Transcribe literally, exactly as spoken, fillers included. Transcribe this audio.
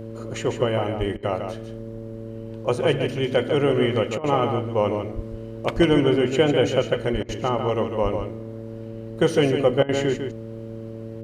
sok ajándékát. Az együttlétek örömét a családodban, a különböző csendes heteken és táborokban. Köszönjük a benső